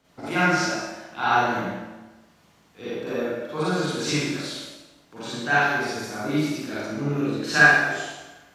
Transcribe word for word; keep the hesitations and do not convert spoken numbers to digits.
confianza a alguien, eh, eh, cosas específicas, porcentajes, estadísticas, números exactos.